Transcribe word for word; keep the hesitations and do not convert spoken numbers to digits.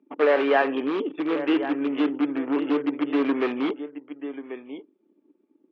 clair yaa ngi nii su ngeen dégg ni ngeen bind ni ngeen di bindee lu mel nii